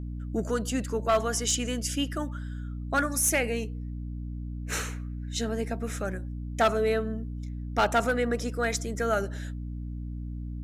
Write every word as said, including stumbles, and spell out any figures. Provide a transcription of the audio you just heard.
o conteúdo com o qual vocês se identificam ou não me seguem. Já mandei cá para fora. Estava mesmo, pá, estava mesmo aqui com esta entalada.